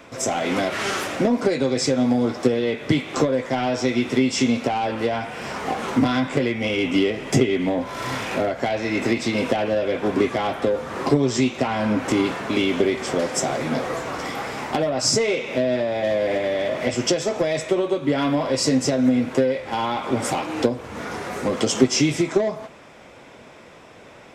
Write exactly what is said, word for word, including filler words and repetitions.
Alzheimer. Non credo che siano molte le piccole case editrici in Italia, ma anche le medie, temo, eh, case editrici in Italia ad aver pubblicato così tanti libri su Alzheimer. Allora, se eh, è successo questo, lo dobbiamo essenzialmente a un fatto molto specifico,